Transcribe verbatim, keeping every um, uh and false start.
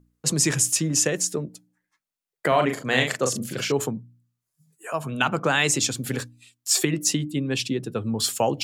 dass man sich ein Ziel setzt und gar nicht merkt, dass man vielleicht schon vom, ja, vom Nebengleis ist, dass man vielleicht zu viel Zeit investiert hat, dass man es falsch